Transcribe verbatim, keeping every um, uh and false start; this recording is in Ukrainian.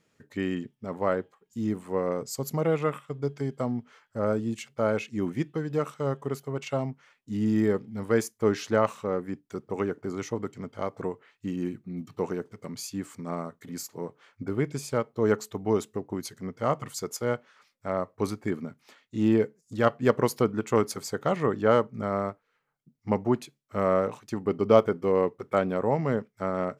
такий вайб і в соцмережах, де ти там е, її читаєш, і у відповідях е, користувачам, і весь той шлях е, від того, як ти зайшов до кінотеатру, і м, до того, як ти там сів на крісло дивитися, то як з тобою спілкується кінотеатр, все це е, позитивне. І я, я просто для чого це все кажу? Я, е, мабуть, е, хотів би додати до питання Роми, е,